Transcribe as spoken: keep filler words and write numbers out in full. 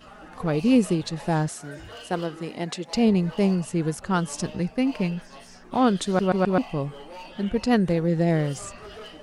quite easy to fasten some of the entertaining things he was constantly thinking onto other people and pretend they were theirs.